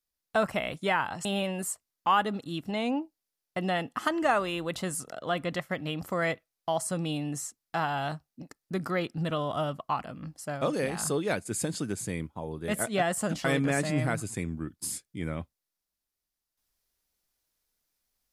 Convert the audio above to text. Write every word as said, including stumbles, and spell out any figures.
Okay, yeah. It means autumn evening. And then 한가위, which is like a different name for it, also means uh, the great middle of autumn. So Okay, yeah. so yeah, it's essentially the same holiday. It's, yeah, essentially I, I imagine the same. It has the same roots, you know?